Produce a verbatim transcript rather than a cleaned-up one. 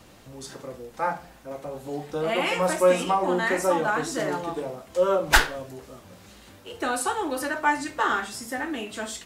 música pra voltar, ela tava voltando é, com umas coisas tempo, malucas, né? Aí, ó, esse look dela. Amo, amo, amo. Então, eu só não gostei da parte de baixo, sinceramente. Eu acho que